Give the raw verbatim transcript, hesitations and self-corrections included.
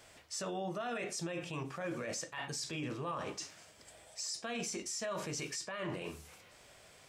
So although it's making progress at the speed of light, space itself is expanding,